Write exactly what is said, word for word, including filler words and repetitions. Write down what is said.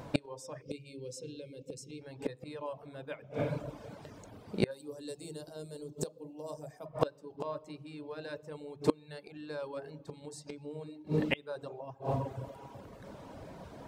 وصحبه وسلم تسليما كثيرا. أما بعد، يا أيها الذين آمنوا اتقوا الله حق تقاته ولا تموتن إلا وأنتم مسلمون. عباد الله،